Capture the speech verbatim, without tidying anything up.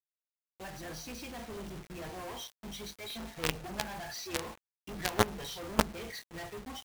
L'exercici de polititzadors consisteix en fer una redacció i preguntes sobre un text de tipus